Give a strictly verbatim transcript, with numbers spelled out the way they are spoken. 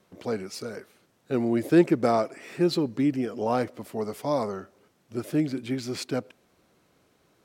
played it safe. And when we think about his obedient life before the Father, the things that Jesus stepped